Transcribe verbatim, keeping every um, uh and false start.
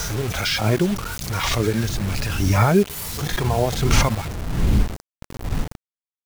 Eine Unterscheidung nach verwendetem Material und gemauertem Verband.